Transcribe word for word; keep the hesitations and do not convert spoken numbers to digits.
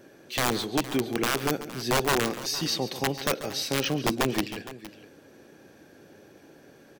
quinze route de Roulave, zéro un six cent trente à Saint-Jean-de-Gonville.